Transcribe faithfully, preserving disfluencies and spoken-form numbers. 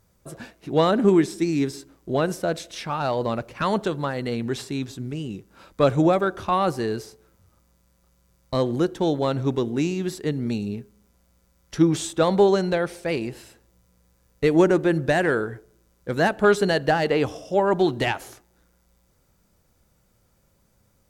One who receives one such child on account of my name receives me. But whoever causes a little one who believes in me to stumble in their faith, it would have been better if that person had died a horrible death